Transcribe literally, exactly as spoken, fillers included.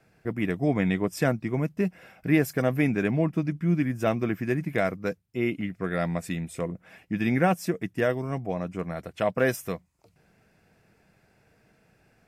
capire come negozianti come te riescano a vendere molto di più utilizzando le Fidelity Card e il programma Simsol. Io ti ringrazio e ti auguro una buona giornata. Ciao, a presto!